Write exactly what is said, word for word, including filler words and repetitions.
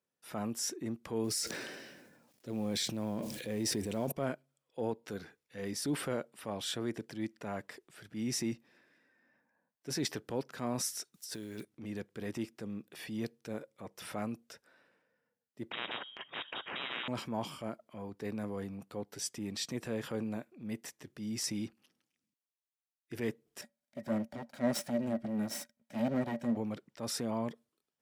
Fans-Impuls. Da musst du noch eins wieder runter oder eins rauf, falls schon wieder drei Tage vorbei sind. Das ist der Podcast zu meiner Predigt am vierten Advent. Die ich machen, auch denen, die im Gottesdienst nicht haben können, mit dabei sein. Ich werde in diesem Podcast aber ein Thema reden, das wir dieses Jahr